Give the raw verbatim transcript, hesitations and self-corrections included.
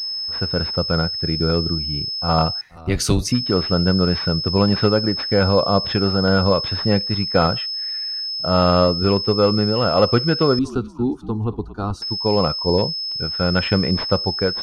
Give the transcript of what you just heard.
se Verstappena, který dojel druhý. A jak soucítil s Landem Norrisem, to bylo něco tak lidského a přirozeného a přesně jak ty říkáš, a bylo to velmi milé. Ale pojďme to ve výsledku v tomhle podcastu kolo na kolo, v našem Instapocket